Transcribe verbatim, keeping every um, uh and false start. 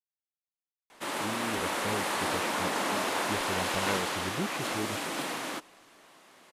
И расставить цветочки. Если вам понравился ведущий сегодняшний